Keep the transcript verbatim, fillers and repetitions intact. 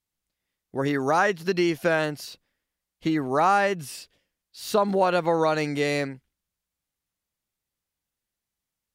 where he rides the defense, he rides somewhat of a running game.